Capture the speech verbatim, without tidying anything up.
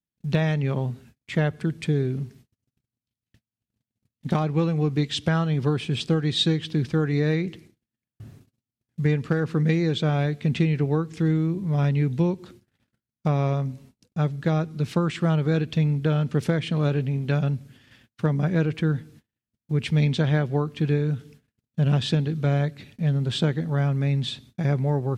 Daniel chapter two. God willing, we'll be expounding verses thirty-six through thirty-eight. Be in prayer for me as I continue to work through my new book. Um, I've got the first round of editing done, professional editing done from my editor, which means I have work to do, and I send it back. And then the second round means I have more work